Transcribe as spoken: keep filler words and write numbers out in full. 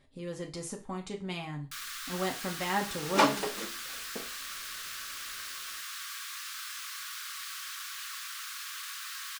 He was a disappointed man and went from bad to worse.